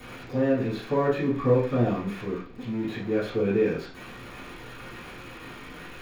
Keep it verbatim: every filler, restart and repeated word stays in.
The plan is far too profound for you to guess what it is.